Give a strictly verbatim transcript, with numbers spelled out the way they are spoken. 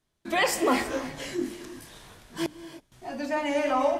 Best, man. Ja, er zijn een hele hoop.